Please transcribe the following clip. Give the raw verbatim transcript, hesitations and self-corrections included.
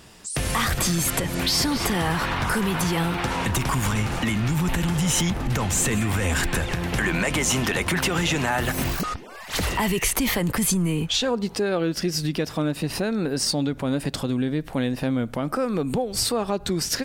Artistes, chanteurs, comédiens. Découvrez les nouveaux talents d'ici dans Scène ouverte, le magazine de la culture régionale. Avec Stéphane Cousinet. Chers auditeurs et auditrices du quatre-vingt-neuf F M, cent deux point neuf et w w w point l n f m point com, bonsoir à tous.